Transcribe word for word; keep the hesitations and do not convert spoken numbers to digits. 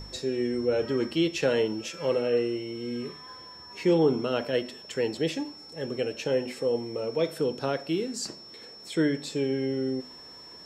To uh, do a gear change on a Hewland Mark eight transmission, and we're going to change from uh, Wakefield Park gears through to